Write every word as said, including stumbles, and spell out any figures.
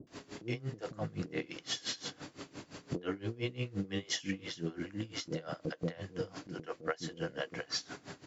In the coming days, the remaining ministries will release their addenda to the President's address.